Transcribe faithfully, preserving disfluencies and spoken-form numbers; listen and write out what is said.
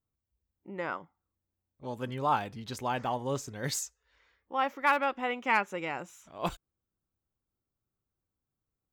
No. Well, then you lied. You just lied to all the listeners. Well, I forgot about petting cats, I guess. Oh.